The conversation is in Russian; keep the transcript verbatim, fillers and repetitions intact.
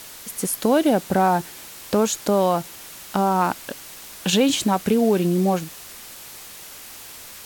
Есть история про то, что а, женщина априори не может